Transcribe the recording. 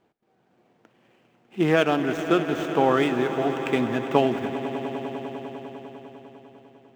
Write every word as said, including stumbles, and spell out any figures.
He had understood the story the old king had told him.